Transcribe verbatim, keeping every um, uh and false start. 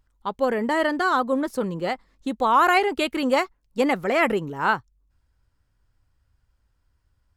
அப்போ ரெண்டாயிரம் தான் ஆகும்னு சொன்னீங்க, இப்போ ஆறாயிரம் கேக்குறீங்க, என்ன விளையாடுறீங்களா?